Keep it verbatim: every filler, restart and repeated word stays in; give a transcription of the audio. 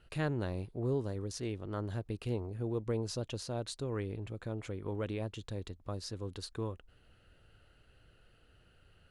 Can they, will they receive an unhappy king who will bring such a sad story into a country already agitated by civil discord?